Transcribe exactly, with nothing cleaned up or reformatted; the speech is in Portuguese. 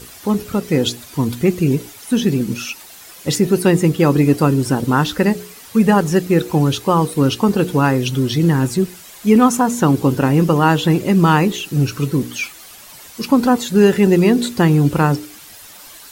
ponto proteste ponto pt, sugerimos as situações em que é obrigatório usar máscara, cuidados a ter com as cláusulas contratuais do ginásio e a nossa ação contra a embalagem a mais nos produtos. Os contratos de arrendamento têm um prazo